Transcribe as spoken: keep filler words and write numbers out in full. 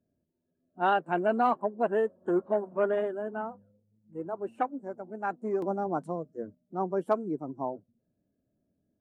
À, thành ra nó không có thể tự control lấy nó, thì nó phải sống theo trong cái nature của nó mà thôi, nó không phải sống vì phần hồn.